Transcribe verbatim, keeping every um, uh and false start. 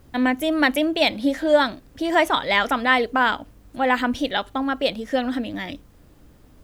มาจิ้มมาจิ้มเปลี่ยนที่เครื่องพี่เคยสอนแล้วจำได้หรือเปล่าเวลาทำผิดเราต้องมาเปลี่ยนที่เครื่องต้องทำยังไง